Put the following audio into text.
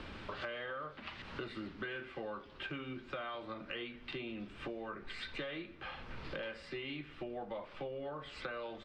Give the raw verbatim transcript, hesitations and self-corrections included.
Hair. This is bid for two thousand eighteen Ford Escape S E four by four, sells